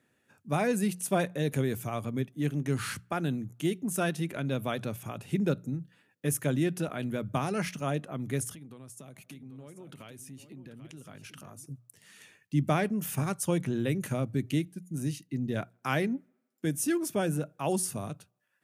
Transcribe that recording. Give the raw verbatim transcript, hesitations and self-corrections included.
Weil sich zwei L K W-Fahrer mit ihren Gespannen gegenseitig an der Weiterfahrt hinderten, eskalierte ein verbaler Streit am gestrigen Donnerstag gegen neun Uhr dreißig in der Mittelrheinstraße. Die beiden Fahrzeuglenker begegneten sich in der Ein- bzw. Ausfahrt